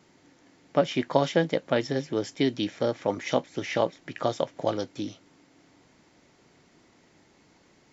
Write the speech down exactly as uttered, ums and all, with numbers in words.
but she cautioned that prices will still differ from shops to shops because of quality